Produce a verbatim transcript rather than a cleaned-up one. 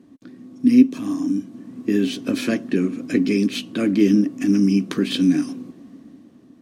Napalm is effective against dug-in enemy personnel.